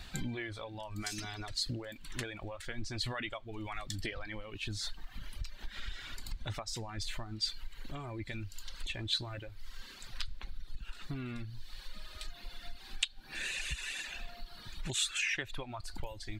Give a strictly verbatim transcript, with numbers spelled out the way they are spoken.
lose a lot of men there, and that's really not worth it. And since we've already got what we want out of the deal anyway, which is a vassalized France. Oh, we can change slider. Hmm. We'll shift to what matter quality.